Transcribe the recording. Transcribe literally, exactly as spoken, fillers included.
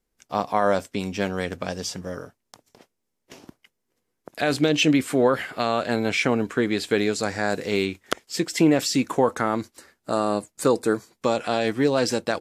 uh, R F being generated by this inverter. As mentioned before, uh, and as shown in previous videos, I had a sixteen F C Corecom uh, filter, but I realized that that